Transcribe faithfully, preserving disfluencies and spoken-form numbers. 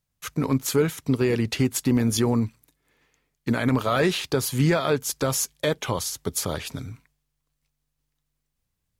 und zwölften Realitätsdimension, in einem Reich, das wir als das Ethos bezeichnen.